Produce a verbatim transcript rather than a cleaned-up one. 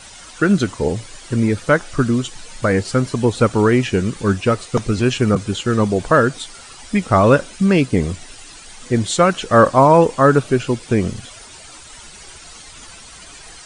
Intrinsical, in the effect produced by a sensible separation or juxtaposition of discernible parts, we call it making. And such are all artificial things.